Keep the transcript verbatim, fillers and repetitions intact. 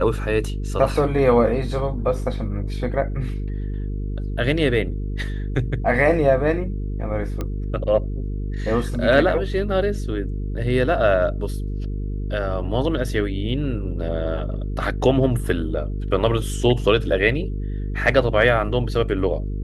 قوي في حياتي تعرف الصراحه. تقول لي هو ايه جوب بس عشان مفيش فكرة؟ اغاني ياباني. اغاني ياباني؟ يا نهار اسود. اه. هي وصلت بيك آه، لا لكده؟ مش يا نهار اسود، هي لا بص. آه معظم الاسيويين آه تحكمهم في ال- في نبره الصوت وطريقه الاغاني حاجه طبيعيه عندهم بسبب اللغه.